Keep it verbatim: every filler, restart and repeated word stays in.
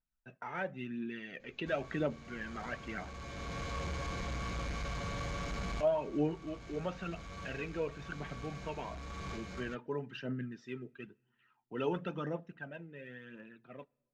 عادي ال- كده او كده ب- معاك يعني. اه و- و- ومثلا الرنجة والفسيخ بحبهم طبعا، وبناكلهم في شم النسيم وكده. ولو انت جربت كمان، آه، جربت